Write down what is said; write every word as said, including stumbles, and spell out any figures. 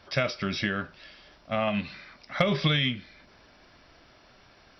testers here. Um, hopefully